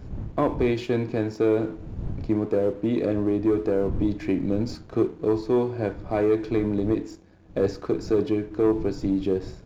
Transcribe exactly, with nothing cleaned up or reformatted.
Outpatient cancer chemotherapy and radiotherapy treatments could also have higher claim limits as could surgical procedures